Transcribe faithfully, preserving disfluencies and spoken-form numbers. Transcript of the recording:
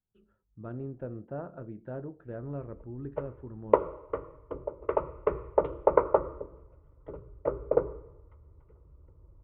Van intentar evitar-ho creant la República de Formosa.